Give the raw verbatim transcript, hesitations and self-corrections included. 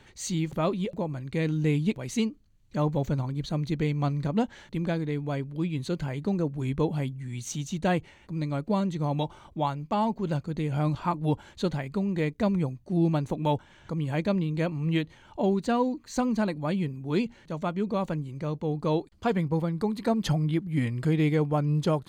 是否以國民嘅利益為先。有部分行業甚至被問及咧，點解佢哋為會員所提供嘅回報係如此之低？咁另外關注嘅項目還包括啊，佢哋向客戶所提供嘅金融顧問服務。咁而喺今年嘅五月，澳洲生產力委員會就發表過一份研究報告，批評部分公積金從業員佢哋嘅運作